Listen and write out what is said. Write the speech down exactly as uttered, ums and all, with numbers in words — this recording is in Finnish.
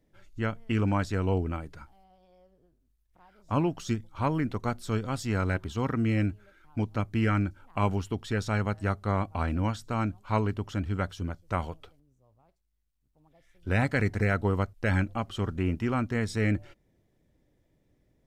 ja ilmaisia lounaita. Aluksi hallinto katsoi asiaa läpi sormien, mutta pian avustuksia saivat jakaa ainoastaan hallituksen hyväksymät tahot. Lääkärit reagoivat tähän absurdiin tilanteeseen